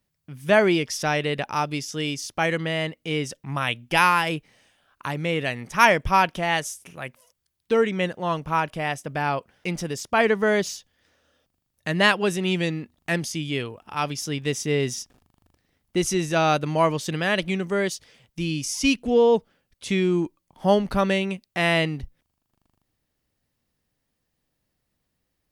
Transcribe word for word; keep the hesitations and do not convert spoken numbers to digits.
Very excited. Obviously, Spider-Man is my guy. I made an entire podcast, like thirty minute long podcast about Into the Spider-Verse. And that wasn't even M C U. Obviously, this is this is uh, the Marvel Cinematic Universe, the sequel to Homecoming, and